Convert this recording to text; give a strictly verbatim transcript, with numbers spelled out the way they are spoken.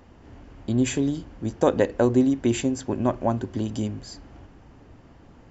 initially we thought that elderly patients would not want to play games